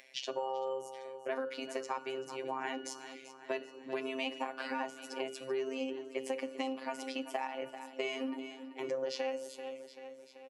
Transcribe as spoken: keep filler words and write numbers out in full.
vegetables, whatever pizza toppings you want. But when you make that crust, it's really, it's like a thin crust pizza. It's thin and delicious.